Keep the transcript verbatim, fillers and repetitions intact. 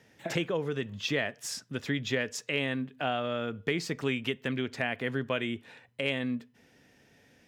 take over the jets, the three jets, and uh, basically get them to attack everybody. And